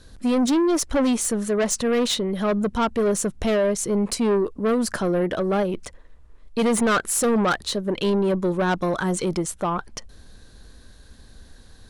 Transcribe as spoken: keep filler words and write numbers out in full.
The ingenious police of the Restoration held the populace of Paris in too rose-colored a light. It is not so much of an amiable rabble as it is thought.